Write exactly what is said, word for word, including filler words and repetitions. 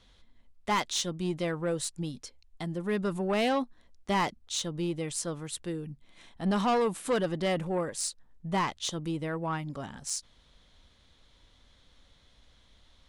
that shall be their roast meat, and the rib of a whale, that shall be their silver spoon, and the hollow foot of a dead horse, that shall be their wine-glass.